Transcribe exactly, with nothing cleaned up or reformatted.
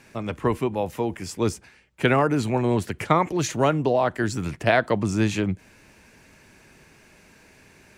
on the Pro Football Focus list. Kennard is one of the most accomplished run blockers at the tackle position